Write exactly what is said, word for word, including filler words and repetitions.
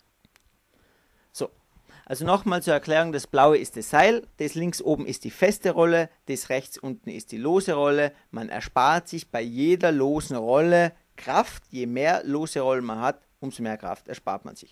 So, also nochmal zur Erklärung, das blaue ist das Seil, das links oben ist die feste Rolle, das rechts unten ist die lose Rolle. Man erspart sich bei jeder losen Rolle Kraft. Je mehr lose Rollen man hat, umso mehr Kraft erspart man sich.